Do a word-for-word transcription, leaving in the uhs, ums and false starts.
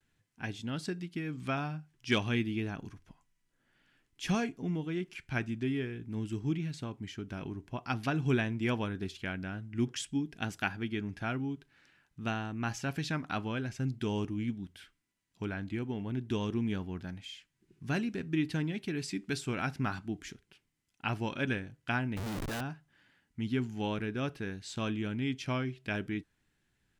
اجناس دیگه و جاهای دیگه در اروپا. چای اون موقع یک پدیده نوظهوری حساب میشد در اروپا. اول هلندیا واردش کردن، لوکس بود، از قهوه گرونتر بود و مصرفش هم اوایل اصلا دارویی بود. هلندیا به عنوان دارو می آوردنش. ولی به بریتانیا که رسید به سرعت محبوب شد. اوایل قرن هجدهم میگه واردات سالیانه چای در بریت...